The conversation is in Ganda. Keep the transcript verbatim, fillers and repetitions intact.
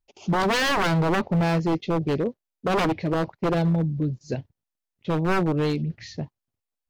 bw'obalaba nga bakunaaza ekyogero balabika baakuteramu bbuzza kyova obulwa emikisa.